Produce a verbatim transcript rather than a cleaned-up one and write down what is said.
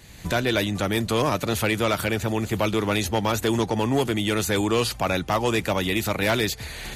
El Ayuntamiento ha transferido a la Gerencia Municipal de Urbanismo más de uno coma nueve millones de euros para el pago de caballerizas reales.